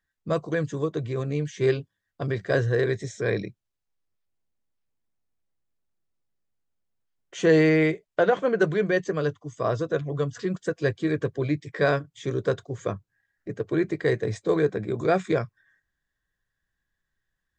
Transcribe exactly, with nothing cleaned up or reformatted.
מה קורה עם תשובות הגאונים של המרכז הארץ-ישראלי. כשאנחנו מדברים בעצם על התקופה הזאת, אנחנו גם צריכים קצת להכיר את הפוליטיקה של אותה תקופה. את הפוליטיקה, את ההיסטוריה, את הגיאוגרפיה.